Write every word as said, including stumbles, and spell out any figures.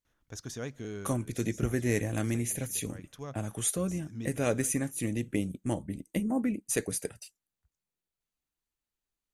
Parce que c'est vrai que Compito di c'est provvedere all'amministrazione, pareil toi, alla c'est- custodia mais ed alla destinazione dei beni mobili e immobili sequestrati.